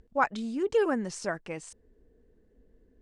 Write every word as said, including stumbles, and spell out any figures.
What do you do in the circus?